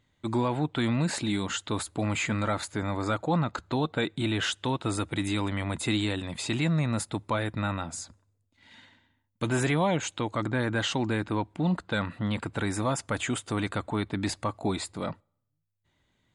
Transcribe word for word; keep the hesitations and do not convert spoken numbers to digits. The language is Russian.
главу той мыслью, что с помощью нравственного закона кто-то или что-то за пределами материальной вселенной наступает на нас. Подозреваю, что когда я дошел до этого пункта, некоторые из вас почувствовали какое-то беспокойство.